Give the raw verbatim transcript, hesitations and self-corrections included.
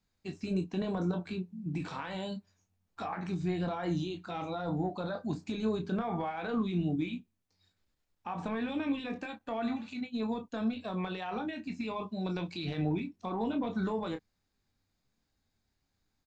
ये सीन इतने मतलब कि दिखाए हैं, काट के फेंक रहा है, ये कर रहा है, वो कर रहा है, उसके लिए वो इतना वायरल हुई मूवी। आप समझ लो ना, मुझे लगता है टॉलीवुड की नहीं है वो, तमिल मलयालम या किसी और मतलब की है मूवी, और वो ना बहुत लो बजट